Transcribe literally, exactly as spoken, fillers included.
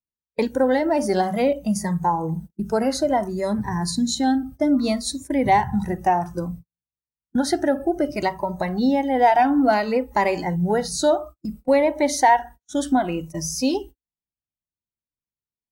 El problema es de la red en São Paulo y por eso el avión a Asunción también sufrirá un retardo. No se preocupe que la compañía le dará un vale para el almuerzo y puede pesar sus maletas, ¿sí?